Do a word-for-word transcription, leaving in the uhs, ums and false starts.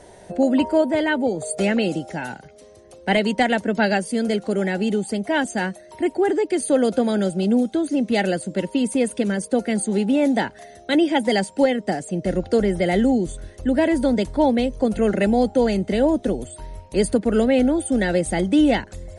Público de La Voz de América. Para evitar la propagación del coronavirus en casa, recuerde que solo toma unos minutos limpiar las superficies que más toca en su vivienda, manijas de las puertas, interruptores de la luz, lugares donde come, control remoto, entre otros. Esto por lo menos una vez al día.